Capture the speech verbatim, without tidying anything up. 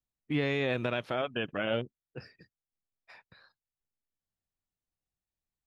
Yeah, yeah, and then I found it, bro.